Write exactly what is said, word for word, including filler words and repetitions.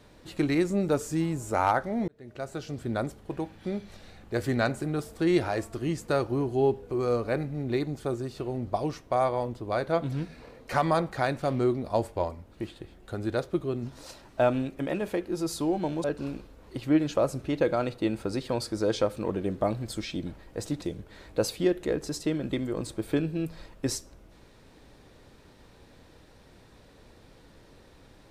Ich habe gelesen, dass Sie sagen, mit den klassischen Finanzprodukten der Finanzindustrie, heißt Riester, Rürup, Renten, Lebensversicherung, Bausparer und so weiter, mhm. kann man kein Vermögen aufbauen. Richtig. Können Sie das begründen? Ähm, im Endeffekt ist es so, man muss halt ein Ich will den schwarzen Peter gar nicht den Versicherungsgesellschaften oder den Banken zuschieben. Es liegt dem. Das Fiat-Geldsystem, in dem wir uns befinden, ist